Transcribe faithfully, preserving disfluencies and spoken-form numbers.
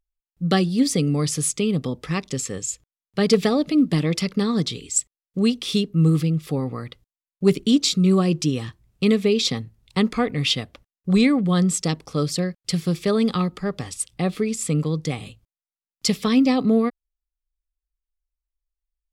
By using more sustainable practices, by developing better technologies, we keep moving forward. With each new idea, innovation, and partnership, we're one step closer to fulfilling our purpose every single day. To find out more,